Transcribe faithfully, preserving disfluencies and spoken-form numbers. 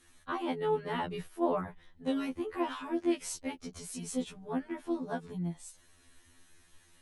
I had known that before, though I think I hardly expected to see such wonderful loveliness.